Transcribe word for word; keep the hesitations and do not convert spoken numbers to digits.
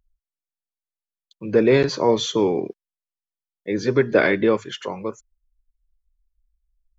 The layers also exhibit the idea of a stronger force.